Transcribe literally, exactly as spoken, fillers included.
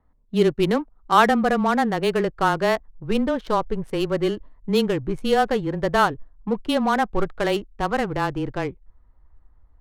இருப்பினும், ஆடம்பரமான நகைகளுக்காக window shopping செய்வதில் நீங்கள் பிஸியாக இருந்ததால் முக்கியமான பொருட்களைத் தவறவிடாதீர்கள்.